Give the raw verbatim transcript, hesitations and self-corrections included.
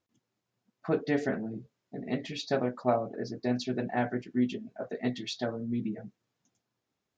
Put differently, an interstellar cloud is a denser than average region of the interstellar medium.